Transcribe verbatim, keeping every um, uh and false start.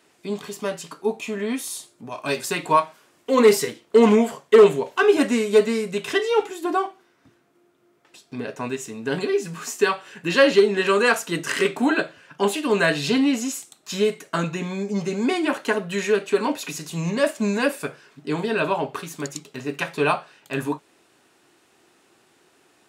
Une prismatique Oculus. Bon, allez, vous savez quoi? On essaye, on ouvre et on voit. Ah, mais il y a, des, y a des, des crédits en plus dedans. Mais attendez, c'est une dinguerie ce booster. Déjà, j'ai une légendaire, ce qui est très cool. Ensuite, on a Genesis, qui est un des, une des meilleures cartes du jeu actuellement, puisque c'est une neuf neuf. Et on vient de l'avoir en prismatique. Et cette carte-là, elle vaut...